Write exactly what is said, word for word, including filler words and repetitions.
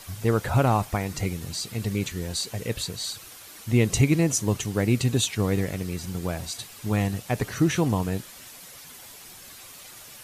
They were cut off by Antigonus and Demetrius at Ipsus. The Antigonids looked ready to destroy their enemies in the west, when, at the crucial moment,